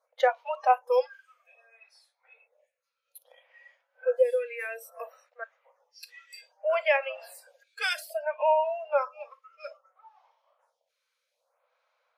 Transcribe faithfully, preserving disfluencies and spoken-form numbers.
csak mutatom, hogy a Roli az off. Ugyanis, köszönöm, ó, na, na, na.